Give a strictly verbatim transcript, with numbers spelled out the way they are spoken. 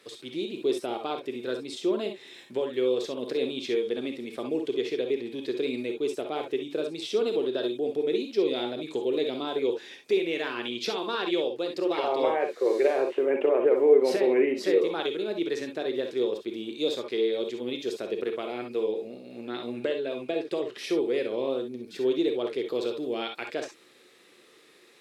Ospiti di questa parte di trasmissione, voglio, sono tre amici e veramente mi fa molto piacere averli tutti e tre in questa parte di trasmissione. Voglio dare il buon pomeriggio all'amico collega Mario Tenerani. Ciao Mario, ben trovato. Ciao Marco, grazie, ben trovati a voi, buon Se, pomeriggio. Senti Mario, prima di presentare gli altri ospiti, io so che oggi pomeriggio state preparando una, un, bel, un bel talk show, vero? Ci vuoi dire qualche cosa tu a, a casa?